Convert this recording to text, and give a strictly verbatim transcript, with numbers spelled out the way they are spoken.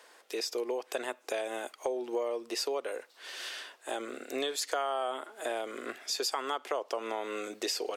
Och låten hette Old World Disorder. Um, nu ska um, Susanna prata om någon disorder.